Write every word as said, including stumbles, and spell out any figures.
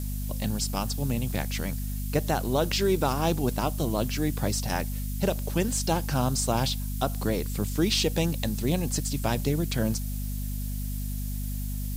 and responsible manufacturing. Get that luxury vibe without the luxury price tag. Hit up quince.com slash upgrade for free shipping and three sixty-five day returns.